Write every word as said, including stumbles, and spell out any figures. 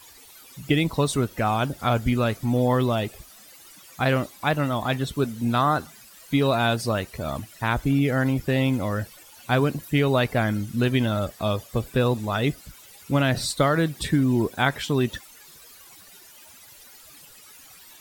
getting closer with God, I would be like more like, I don't, I don't know. I just would not feel as like um, happy or anything, or I wouldn't feel like I'm living a, a fulfilled life. When I started to actually, t-